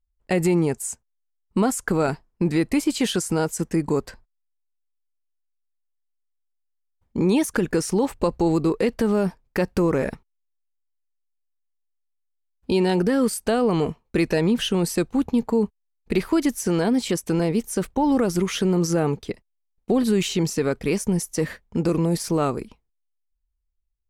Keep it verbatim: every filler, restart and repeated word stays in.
Одинец. Москва, две тысячи шестнадцатый год. Несколько слов по поводу этого «которое». Иногда усталому, притомившемуся путнику приходится на ночь остановиться в полуразрушенном замке, пользующемся в окрестностях дурной славой.